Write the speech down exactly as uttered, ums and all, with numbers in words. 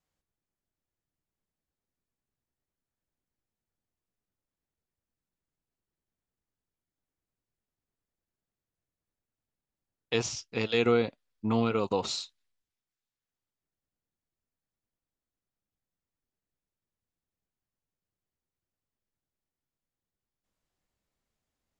Es el héroe número dos.